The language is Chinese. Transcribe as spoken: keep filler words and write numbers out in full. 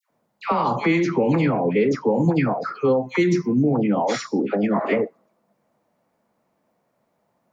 大灰啄木鸟为啄木鸟科灰啄木鸟属的鸟类。